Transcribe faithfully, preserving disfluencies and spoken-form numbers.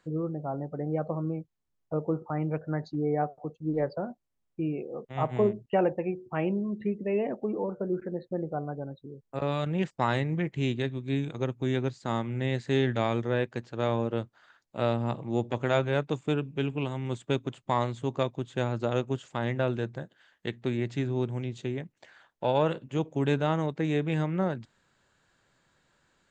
जरूर निकालने पड़ेंगे, या तो हमें अ, कोई फाइन रखना चाहिए या कुछ भी ऐसा कि अ, हम्म आपको हम्म। क्या लगता है कि फाइन ठीक रहेगा या कोई और सोल्यूशन इसमें निकालना जाना चाहिए? अ, नहीं, फाइन भी ठीक है, क्योंकि अगर कोई अगर सामने से डाल रहा है कचरा और अ, वो पकड़ा गया तो फिर बिल्कुल हम उस पर कुछ पाँच सौ का कुछ या हजार का कुछ फाइन डाल देते हैं। एक तो ये चीज हो, होनी चाहिए। और जो कूड़ेदान होते हैं ये भी हम ना